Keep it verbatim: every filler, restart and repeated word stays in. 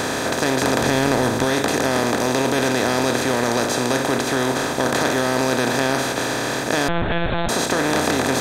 things in the pan, or break um, a little bit in the omelet if you want to let some liquid through, or cut your omelet in half. And, and also starting off, you can